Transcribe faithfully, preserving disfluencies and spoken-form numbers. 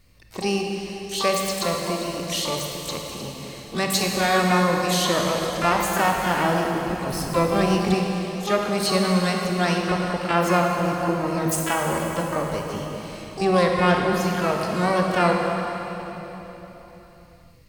tri, šesť, čtyri, šesť, čtyri. Mečie prajú nohu vyššie od vás sáta, ali uprkos dobroj igri, Djokovic jednom momentima ipak pokazao koliko mu je stalo da pobedi. Bilo je par uzika od Moletov,